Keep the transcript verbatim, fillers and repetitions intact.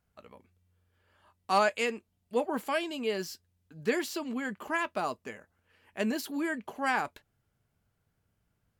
out of them. Uh, and what we're finding is there's some weird crap out there. And this weird crap